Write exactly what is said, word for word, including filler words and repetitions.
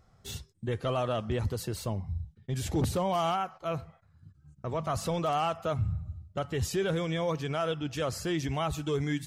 Declaro aberta a sessão. Em discussão, a ata, a votação da ata da terceira reunião ordinária do dia seis de março de dois mil e